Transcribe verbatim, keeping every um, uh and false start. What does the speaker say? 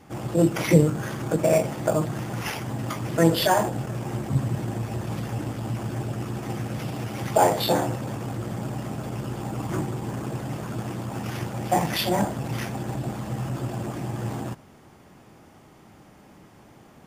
Me too. Okay, so front shot, back shot, back shot,